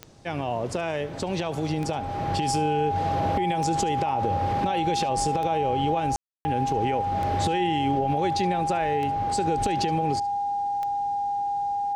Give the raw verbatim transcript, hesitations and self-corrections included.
量哦，在忠孝复兴站其实运量是最大的，那一个小时大概有一万人左右，所以我们会尽量在这个最尖峰的时候